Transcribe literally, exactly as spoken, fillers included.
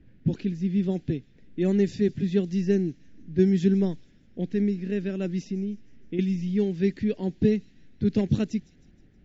pour qu'ils y vivent en paix. Et en effet, plusieurs dizaines de musulmans ont émigré vers l'Abyssinie et ils y ont vécu en paix tout en pratiquant